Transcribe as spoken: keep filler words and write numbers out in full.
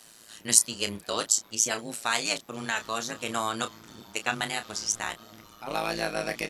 no estiguem tots, i si algú falla és per una cosa que no, no de cap manera ha consistat. A la ballada d'aquest